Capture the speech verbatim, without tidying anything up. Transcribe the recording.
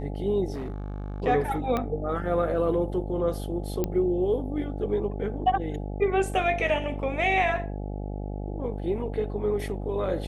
quinze. Que acabou. Lá, ela, ela não tocou no assunto sobre o ovo e eu também não perguntei. E você tava querendo comer? Pô, quem não quer comer um chocolate?